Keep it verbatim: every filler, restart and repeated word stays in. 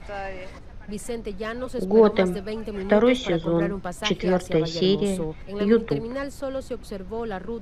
Готэм. Второй сезон, четвертая серия. Ютуб.